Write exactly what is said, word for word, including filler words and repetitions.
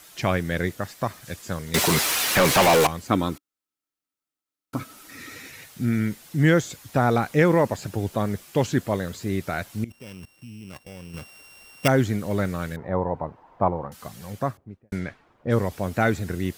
Chimericasta, että se on niin kuin, he on tavallaan saman. Myös täällä Euroopassa puhutaan nyt tosi paljon siitä, että miten Kiina on täysin olennainen Euroopan talouden kannalta, miten Eurooppa on täysin